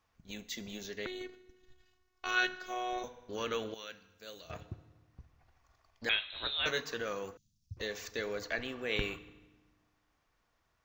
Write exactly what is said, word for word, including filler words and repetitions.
YouTube username, I'd call one oh one Villa. Now, I wanted to know if there was any way